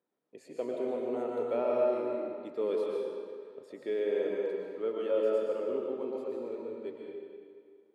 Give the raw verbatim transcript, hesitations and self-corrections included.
Y sí, también tuvimos alguna tocada y, y todo eso. Así que luego ya se separó el grupo cuando salimos de, de